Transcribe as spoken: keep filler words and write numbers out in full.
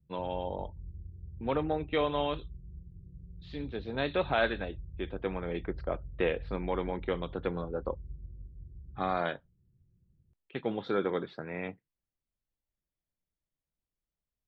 あの、モルモン教の信者じゃないと入れないっていう建物がいくつかあって、そのモルモン教の建物だと。はい。結構面白いとこでしたね。